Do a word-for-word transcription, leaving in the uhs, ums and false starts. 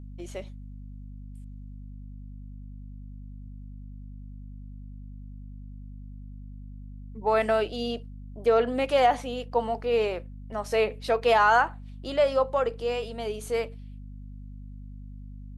Dice. Bueno, y yo me quedé así como que, no sé, choqueada y le digo por qué y me dice,